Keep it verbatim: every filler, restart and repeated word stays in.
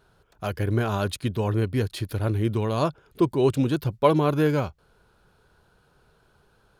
اگر میں آج کی دوڑ میں بھی اچھی طرح نہیں دوڑا تو کوچ مجھے تھپڑ مار دے گا۔